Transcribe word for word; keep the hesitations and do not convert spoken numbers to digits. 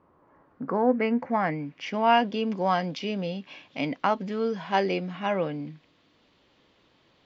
Goh Beng Kwan Chua Gim Guan Jimmy and Abdul Halim Haron